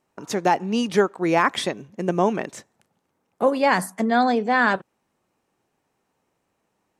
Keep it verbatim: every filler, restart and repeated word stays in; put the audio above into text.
or that knee-jerk reaction in the moment. Oh, yes. And not only that,